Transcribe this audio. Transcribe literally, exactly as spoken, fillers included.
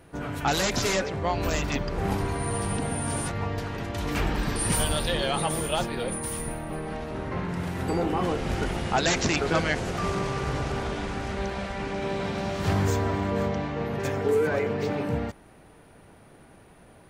Alexei, it's wrong way, dude. No, no sé, baja muy rápido, eh. Somos magos. Alexei, come here.